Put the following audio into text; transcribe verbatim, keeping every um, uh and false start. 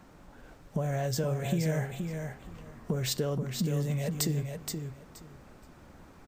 Whereas over Whereas here, over here, we're still we're still using it to, it to